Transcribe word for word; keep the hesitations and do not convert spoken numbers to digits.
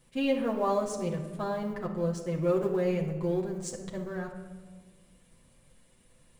She and her Wallace made a fine couple as they rode away in the golden September afternoon.